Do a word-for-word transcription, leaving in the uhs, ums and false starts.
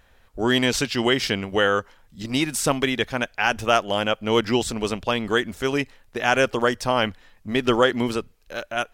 were in a situation where you needed somebody to kind of add to that lineup. Noah Juulsen wasn't playing great in Philly. They added at the right time, made the right moves at, at